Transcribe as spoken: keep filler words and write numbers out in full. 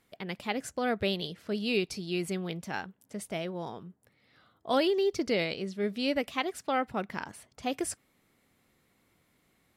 and a Cat Explorer beanie for you to use in winter to stay warm. All you need to do is review the Cat Explorer podcast, take a